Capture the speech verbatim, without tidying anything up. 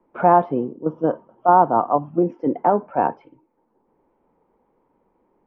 Prouty was the father of Winston L. Prouty.